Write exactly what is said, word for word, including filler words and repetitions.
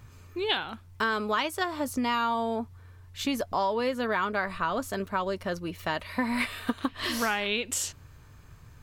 Yeah. Um, Liza has now... She's always around our house, and probably because we fed her. Right.